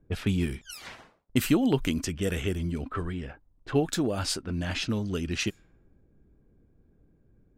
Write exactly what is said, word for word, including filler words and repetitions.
for you. If you're looking to get ahead in your career, talk to us at the National Leadership